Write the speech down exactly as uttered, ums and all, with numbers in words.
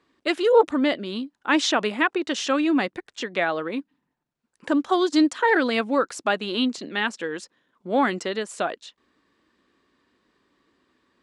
If you will permit me, I shall be happy to show you my picture gallery, composed entirely of works by the ancient masters, warranted as such.